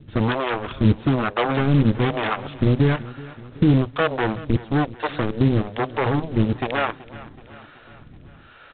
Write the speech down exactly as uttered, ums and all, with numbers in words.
ثمانية وخمسين دولة من بينها أستراليا، في مقابل تصويت تسع دول ضدهم بامتناع